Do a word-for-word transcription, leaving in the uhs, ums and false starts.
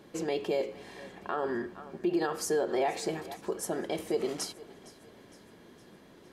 Make it um, big enough so that they actually have to put some effort into